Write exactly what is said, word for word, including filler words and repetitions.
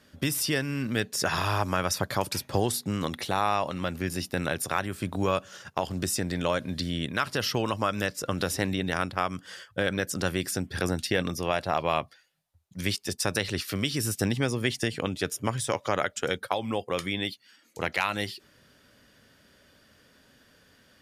bisschen mit ah, mal was Verkauftes posten und klar, und man will sich dann als Radiofigur auch ein bisschen den Leuten, die nach der Show nochmal im Netz und das Handy in der Hand haben, äh, im Netz unterwegs sind, präsentieren und so weiter, aber wichtig tatsächlich, für mich ist es dann nicht mehr so wichtig und jetzt mache ich es auch gerade aktuell kaum noch oder wenig oder gar nicht.